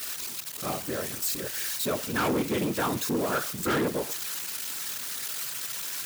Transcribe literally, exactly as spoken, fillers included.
uh, variance here. So now we're getting down to our variable